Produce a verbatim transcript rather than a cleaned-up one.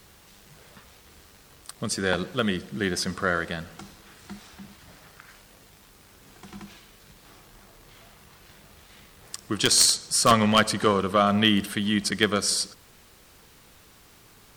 Once you're there, let me lead us in prayer again. We've just sung, Almighty God, of our need for you to give us